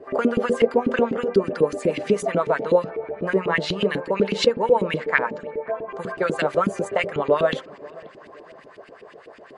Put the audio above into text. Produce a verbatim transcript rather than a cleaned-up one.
Quando você compra um produto ou serviço inovador, não imagina como ele chegou ao mercado, porque os avanços tecnológicos